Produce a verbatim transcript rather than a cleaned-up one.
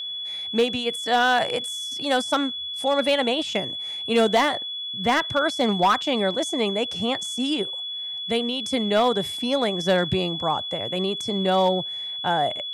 Maybe it's, uh, it's, you know, some form of animation. You know, that, that person watching or listening, they can't see you. They need to know the feelings that are being brought there. They need to know, uh,